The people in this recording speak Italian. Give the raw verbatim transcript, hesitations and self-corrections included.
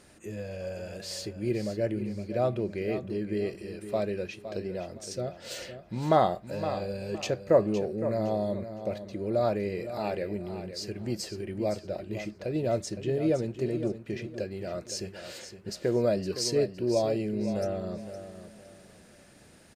eh, seguire magari un immigrato che deve eh, fare la cittadinanza, ma eh, c'è proprio una particolare area, quindi un servizio che riguarda le cittadinanze, genericamente le doppie cittadinanze. Mi spiego meglio: se tu hai una